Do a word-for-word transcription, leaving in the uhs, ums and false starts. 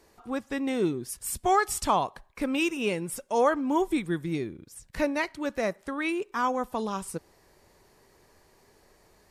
with the news, sports talk, comedians, or movie reviews. Connect with that three-hour philosophy.